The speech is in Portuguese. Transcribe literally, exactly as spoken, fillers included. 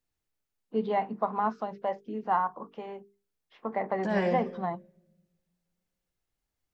pedir informações, pesquisar, porque tipo, eu quero fazer do meu É. jeito, né?